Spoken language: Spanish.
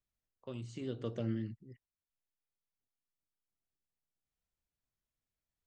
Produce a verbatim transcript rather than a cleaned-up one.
Coincido totalmente.